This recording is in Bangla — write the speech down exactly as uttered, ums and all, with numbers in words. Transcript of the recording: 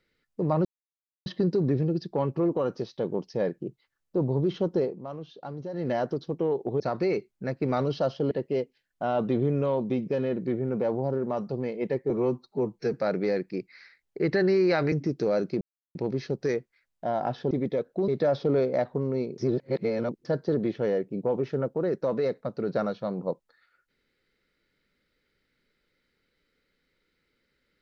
তো মানুষ কিন্তু বিভিন্ন কিছু কন্ট্রোল করার চেষ্টা করছে আর কি। তো ভবিষ্যতে মানুষ, আমি জানি না এত ছোট হয়ে যাবে নাকি মানুষ আসলে এটাকে আহ বিভিন্ন বিজ্ঞানের বিভিন্ন ব্যবহারের মাধ্যমে এটাকে রোধ করতে পারবে আর কি। এটা নিয়েই আমি চিন্তিত আর কি। ভবিষ্যতে আহ আসলে পৃথিবীটা কোন, এটা আসলে এখনই রিসার্চের বিষয় আর কি, গবেষণা করে তবে একমাত্র জানা সম্ভব।